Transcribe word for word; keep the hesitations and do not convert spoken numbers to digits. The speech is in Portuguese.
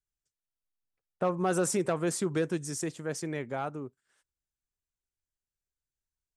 Tal- Mas assim, talvez se o Bento dezesseis tivesse negado.